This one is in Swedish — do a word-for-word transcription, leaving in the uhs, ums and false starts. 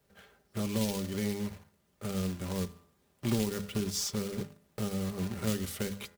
Vi har lagring, vi har låga priser, hög effekt